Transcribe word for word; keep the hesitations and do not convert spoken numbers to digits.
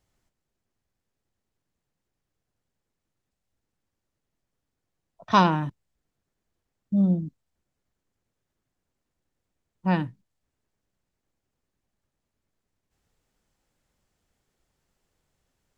ค่ะอืมค่ะ